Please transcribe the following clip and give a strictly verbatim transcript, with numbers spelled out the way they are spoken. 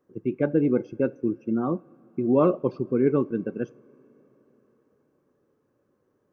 certificat de diversitat funcional igual o superior al trenta-tres per cent.